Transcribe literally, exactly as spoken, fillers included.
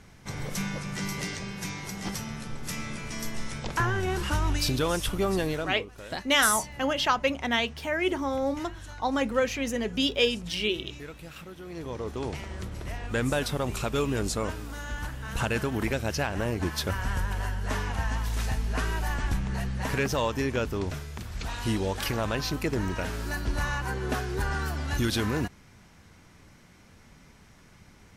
진정한 초경량이란 right? 뭘까요? Now, I went shopping and I carried home all my groceries in a B A G. 이렇게 하루 종일 걸어도 맨발처럼 가벼우면서 발에도 무리가 가지 않아요, 그렇죠? 그래서 어딜 가도 이 워킹화만 신게 됩니다. 요즘은